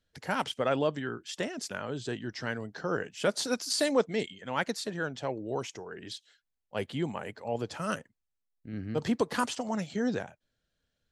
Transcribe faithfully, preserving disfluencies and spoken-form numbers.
the cops, but I love your stance now is that you're trying to encourage. That's, that's the same with me. You know, I could sit here and tell war stories like you, Mike, all the time, mm-hmm. but people, cops don't want to hear that.